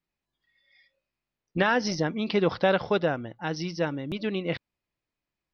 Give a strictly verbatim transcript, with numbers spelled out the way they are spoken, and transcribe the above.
نه عزیزم، این که دختر خودمه. عزیزمه، میدونین